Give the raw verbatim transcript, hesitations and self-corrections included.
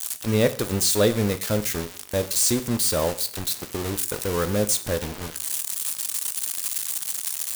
in the act of enslaving their country, they had deceived themselves into the belief that they were emancipating them.